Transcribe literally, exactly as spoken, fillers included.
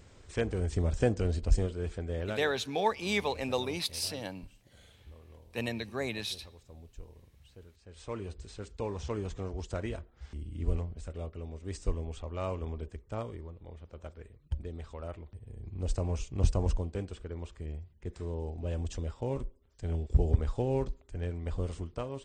centro de encima al centro en situaciones de defender el área. There is more evil in the least sin than in the greatest. Nos ha costado mucho ser, ser sólidos, ser todos los sólidos que nos gustaría. Y, y bueno, está claro que lo hemos visto, lo hemos hablado, lo hemos detectado y bueno, vamos a tratar de, de mejorarlo. Eh, no estamos, no estamos contentos, queremos que, que todo vaya mucho mejor, tener un juego mejor, tener mejores resultados.